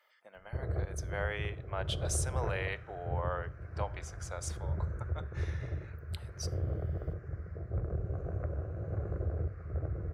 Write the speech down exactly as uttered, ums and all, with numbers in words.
In America, it's very much assimilate or don't be successful. It's